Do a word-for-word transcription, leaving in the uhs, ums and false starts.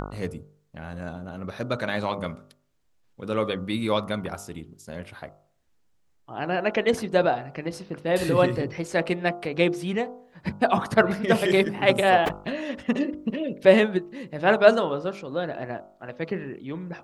هادي. يعني انا انا بحبك، انا عايز اقعد جنبك. وده لو بيجي يقعد جنبي على السرير بس ما يعملش حاجه. انا انا كان نفسي في ده بقى، انا كان نفسي في الفهم اللي هو انت تحس كأنك جايب زينه اكتر من انك جايب حاجه. بالظبط. فاهم؟ يعني فعلا بقى ما بهزرش والله. انا انا انا فاكر يوم